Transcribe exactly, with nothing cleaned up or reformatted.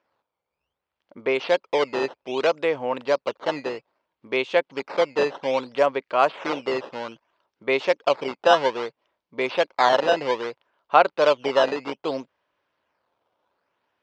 ਬੇਸ਼ੱਕ ਉਹ ਦੇਸ਼ ਪੂਰਬ ਦੇ ਹੋਣ ਜਾਂ ਪੱਛਮ ਦੇ, ਬੇਸ਼ੱਕ ਵਿਕਸਤ ਦੇਸ਼ ਹੋਣ ਜਾਂ ਵਿਕਾਸਸ਼ੀਲ ਦੇਸ਼ ਹੋਣ, ਬੇਸ਼ੱਕ ਅਫਰੀਕਾ ਹੋਵੇ, ਬੇਸ਼ੱਕ ਆਇਰਲੈਂਡ ਹੋਵੇ, ਹਰ ਤਰਫ ਦੀਵਾਲੀ ਦੀ ਧੂਮ